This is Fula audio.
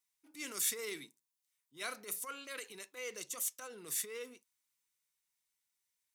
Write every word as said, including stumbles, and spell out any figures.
pi no feewi yarde follere ina ɓeyda coftal no feewi